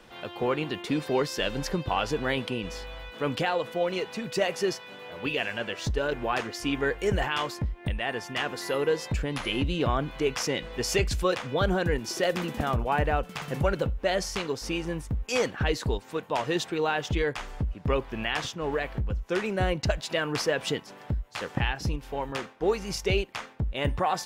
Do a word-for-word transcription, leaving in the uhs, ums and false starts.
according to two forty-seven's composite rankings. From California to Texas, and we got another stud wide receiver in the house, and that is Navasota's Trendavion Dixon. The six foot, one hundred seventy pound wideout had one of the best single seasons in high school football history last year. He broke the national record with thirty-nine touchdown receptions, surpassing former Boise State and Prospect